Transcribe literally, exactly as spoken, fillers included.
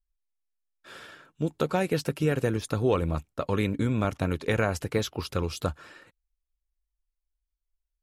Mutta kaikesta kiertelystä huolimatta olin ymmärtänyt eräästä keskustelusta,